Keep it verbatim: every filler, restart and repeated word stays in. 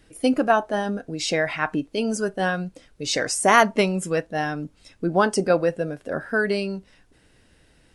think about them. We share happy things with them. We share sad things with them. We want to go with them if they're hurting.